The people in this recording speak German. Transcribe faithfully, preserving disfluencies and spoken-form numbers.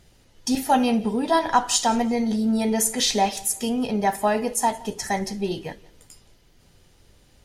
Die von den Brüdern abstammenden Linien des Geschlechts gingen in der Folgezeit getrennte Wege.